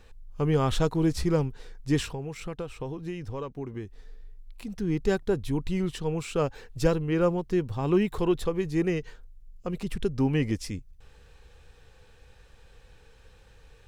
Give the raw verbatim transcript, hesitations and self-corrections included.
আমি আশা করেছিলাম যে সমস্যাটা সহজেই ধরা পড়বে, কিন্তু এটা একটা জটিল সমস্যা যার মেরামতে ভালোই খরচ হবে জেনে আমি কিছুটা দমে গেছি।